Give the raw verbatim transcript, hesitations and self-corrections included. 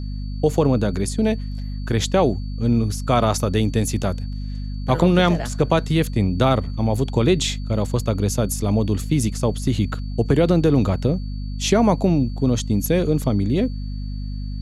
o formă de agresiune, creșteau în scara asta de intensitate. Acum noi am scăpat ieftin, dar am avut colegi care au fost agresați la modul fizic sau psihic o perioadă îndelungată și am acum cunoștințe în familie